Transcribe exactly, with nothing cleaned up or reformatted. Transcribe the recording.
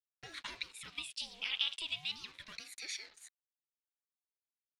Puppies of this gene are active in many of the body's tissues.